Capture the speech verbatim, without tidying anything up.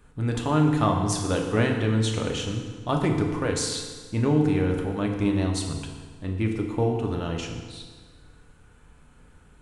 When the time comes for that grand demonstration, I think the press in all the earth will make the announcement and give the call to the nations.